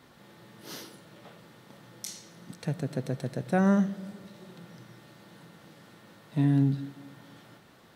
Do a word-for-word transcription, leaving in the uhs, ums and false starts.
Ta ta ta ta ta ta ta. And